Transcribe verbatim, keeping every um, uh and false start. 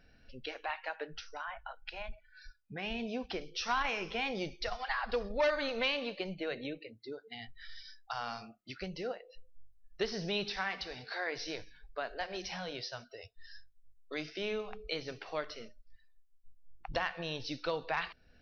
You can get back up and try again. Man, you can try again. You don't have to worry, man. You can do it. You can do it, man. Um, you can do it. This is me trying to encourage you. But let me tell you something. Review is important. That means you go back